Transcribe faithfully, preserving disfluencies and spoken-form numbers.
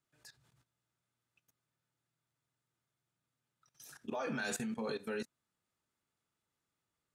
Live melting pot is very